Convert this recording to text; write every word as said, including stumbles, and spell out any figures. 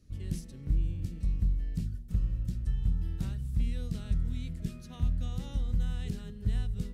kiss to me. I feel like we could talk all night. I never